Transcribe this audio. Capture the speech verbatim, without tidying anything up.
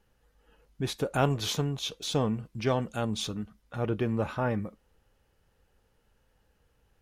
Mister Anderson's son John Anson had it in the Heim.